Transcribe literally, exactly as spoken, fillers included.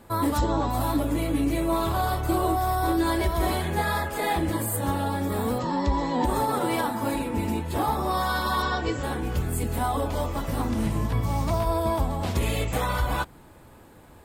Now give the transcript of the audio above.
Najua kwamba mimi ni wako, unanipenda tena sana. Nuru yako imenitoa gizani, sitaogopa kamwe.